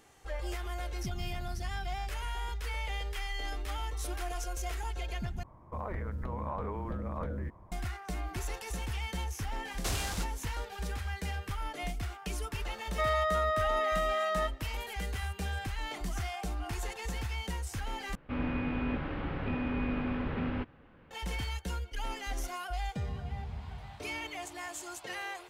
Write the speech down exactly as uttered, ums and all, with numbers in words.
Y llama la atención, ella lo sabe. Ya tiene el amor, su corazón cerró que ya no puede. Ay, no, ay, dice que se queda sola, que ha pasado mucho mal de amores y su vida no la controla, ya no quiere enamorarse. Dice que se queda sola, nadie la controla, sabe quién es la sustancia.